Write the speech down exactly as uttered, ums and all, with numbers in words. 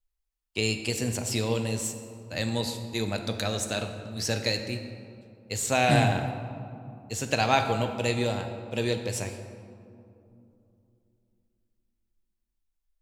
¿Qué qué sensaciones? Hemos digo, me ha tocado estar muy cerca de ti. Mm. Esa ese trabajo, ¿no? Previo a previo al pesaje.